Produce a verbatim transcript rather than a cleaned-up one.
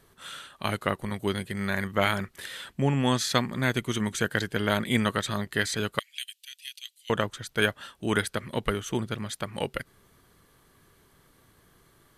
aikaa, kun on kuitenkin näin vähän. Muun muassa näitä kysymyksiä käsitellään Innokas-hankkeessa, joka levittää tietoa koodauksesta ja uudesta opetussuunnitelmasta opettajille.